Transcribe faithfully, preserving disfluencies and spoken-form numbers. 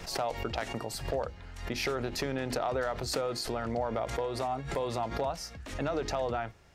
help for technical support. Be sure to tune in to other episodes to learn more about Boson, Boson Plus, and other Teledyne